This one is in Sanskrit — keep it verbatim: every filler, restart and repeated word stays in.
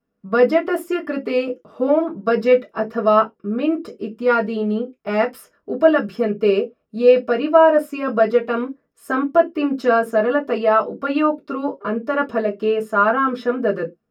बजटस्य कृते होम् बजेट् अथवा मिण्ट् इत्यादीनि एप्स् उपलभ्यन्ते, ये परिवारस्य बजटं, सम्पत्तिं च सरलतया उपयोक्तृ अन्तरफलके सारांशं ददत्।